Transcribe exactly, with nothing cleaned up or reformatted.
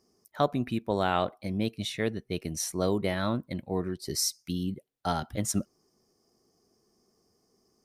helping people out and making sure that they can slow down in order to speed up. And some